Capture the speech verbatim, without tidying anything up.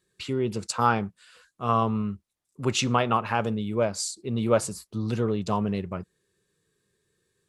periods of time, um, which you might not have in the U S. In the U S, it's literally dominated by